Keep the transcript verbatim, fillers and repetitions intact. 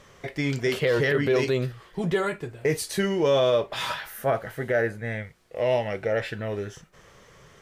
acting, they character carry, building. They, Who directed that? It's two. Uh, fuck, I forgot his name. Oh my god, I should know this.